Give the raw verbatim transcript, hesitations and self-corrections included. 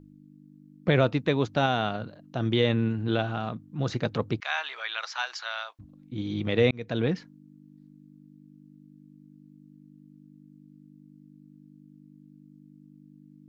Pero a ti te gusta también la música tropical y bailar salsa y merengue, tal vez.